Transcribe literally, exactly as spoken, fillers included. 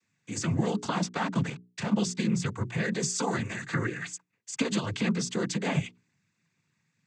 Using world-class faculty, Temple students are prepared to soar in their careers. Schedule a campus tour today.